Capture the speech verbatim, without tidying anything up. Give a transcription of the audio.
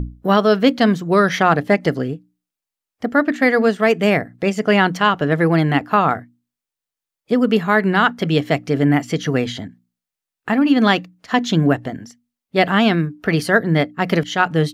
While the victims were shot effectively, the perpetrator was right there, basically on top of everyone in that car. It would be hard not to be effective in that situation. I don't even like touching weapons, yet I am pretty certain that I could have shot those